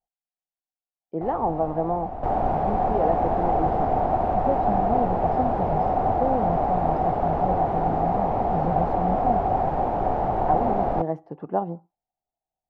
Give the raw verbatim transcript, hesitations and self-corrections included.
Et là, on va vraiment goûter à la fête médecin. En fait, finalement, il y a des personnes qui restent trop longtemps dans certains rôles de télévision. En fait, ils y restent longtemps. Ah oui, oui, ils restent toute leur vie.